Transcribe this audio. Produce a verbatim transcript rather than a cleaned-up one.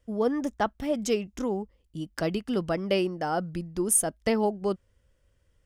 ಒಂದ್ ತಪ್ಪ್ ಹೆಜ್ಜೆ ಇಟ್ರೂ ಈ ಕಡಿಕ್ಲು ಬಂಡೆಯಿಂದ ಬಿದ್ದು ಸತ್ತೇ ಹೋಗ್ಬೋದು.